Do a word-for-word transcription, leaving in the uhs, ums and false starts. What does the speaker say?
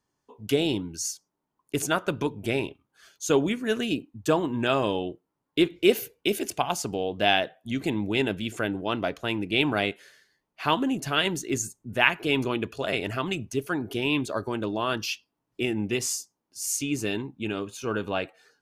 games. It's not the book game. So we really don't know if if if it's possible that you can win a VFriend one by playing the game right. How many times is that game going to play, and how many different games are going to launch in this season? You know, sort of like